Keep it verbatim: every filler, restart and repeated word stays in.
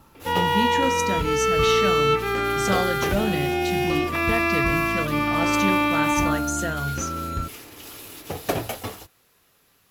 In vitro studies have shown zoledronate to be effective in killing osteoclast-like cells.